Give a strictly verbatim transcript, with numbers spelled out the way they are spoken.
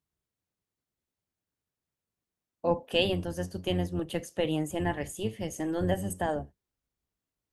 Ok, entonces tú tienes mucha experiencia en arrecifes. ¿En dónde has estado?